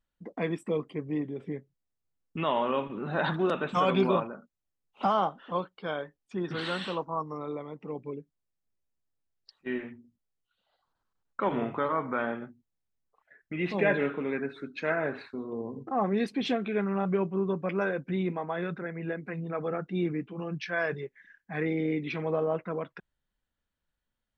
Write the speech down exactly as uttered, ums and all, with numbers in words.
Hai visto qualche video, sì. No, lo- a Budapest No, era dico... uguale. Ah, ok. Sì, solitamente lo fanno nelle metropoli. Sì. Eh. Comunque, va bene. Mi dispiace Comunque. per quello che ti è successo. No, mi dispiace anche che non abbiamo potuto parlare prima, ma io tra i mille impegni lavorativi, tu non c'eri, eri, diciamo, dall'altra parte